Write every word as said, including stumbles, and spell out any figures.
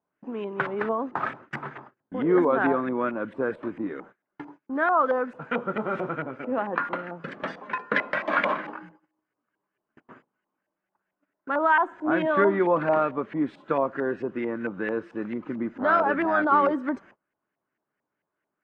Me and you, Evil. What you are that? The only one obsessed with you. No, they're... God damn. My last meal... I'm sure you will have a few stalkers at the end of this, and you can be proud. No, everyone always...